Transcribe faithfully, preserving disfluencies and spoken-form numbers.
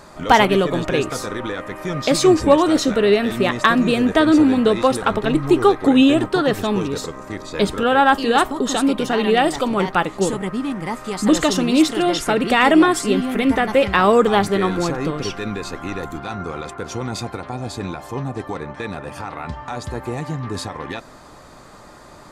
para que lo compréis. Es un juego de supervivencia ambientado en un mundo post-apocalíptico cubierto de zombies. Explora la ciudad usando tus habilidades como el parkour. Busca suministros, fabrica armas y enfréntate a hordas de no muertos. Pretende seguir ayudando a las personas atrapadas en la zona de cuarentena de Harran hasta que hayan desarrollado